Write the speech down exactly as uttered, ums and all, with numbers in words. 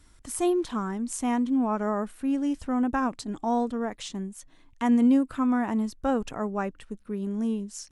At the same time, sand and water are freely thrown about in all directions, and the newcomer and his boat are wiped with green leaves.